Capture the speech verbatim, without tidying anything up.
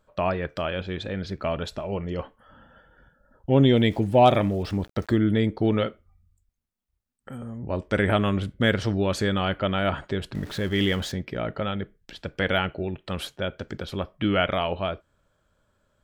ajetaan ja siis ensi kaudesta on jo, on jo niin kuin varmuus, mutta kyllä niin kuin Valtterihan on sitten Mersu-vuosien aikana ja tietysti miksei Williamsinkin aikana niin sitä perään kuuluttanut sitä, että pitäisi olla työrauha.